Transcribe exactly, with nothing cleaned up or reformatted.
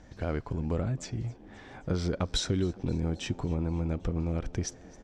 Цікаві колаборації з абсолютно неочікуваними, напевно, артистами.